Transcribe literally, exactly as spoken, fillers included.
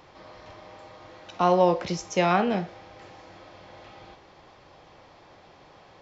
алло кристиана